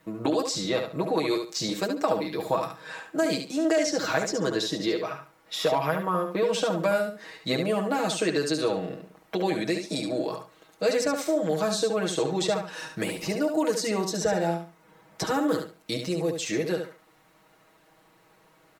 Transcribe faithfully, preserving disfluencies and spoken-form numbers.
逻辑啊，如果有几分道理的话，那也应该是孩子们的世界吧。小孩嘛，不用上班，也没有纳税的这种多余的义务啊，而且在父母和社会的守护下，每天都过得自由自在的啊，他们一定会觉得